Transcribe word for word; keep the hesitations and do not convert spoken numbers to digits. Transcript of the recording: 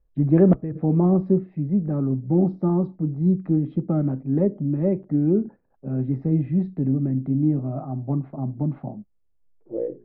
Je dirais ma performance physique dans le bon sens pour dire que je ne suis pas un athlète, mais que euh, j'essaye juste de me maintenir euh, en bonne, en bonne forme. Ouais.